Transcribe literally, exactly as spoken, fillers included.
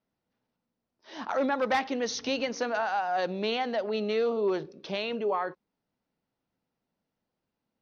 I remember back in Muskegon, some uh, a man that we knew who came to our